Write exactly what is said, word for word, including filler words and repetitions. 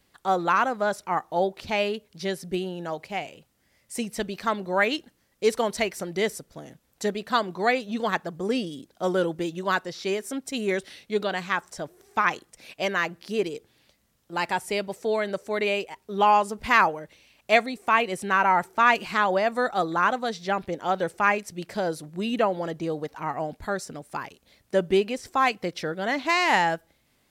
A lot of us are okay just being okay. See, to become great, it's going to take some discipline. To become great, you're going to have to bleed a little bit. You're going to have to shed some tears. You're going to have to fight. And I get it. Like I said before in the forty-eight laws of power, every fight is not our fight. However, a lot of us jump in other fights because we don't want to deal with our own personal fight. The biggest fight that you're going to have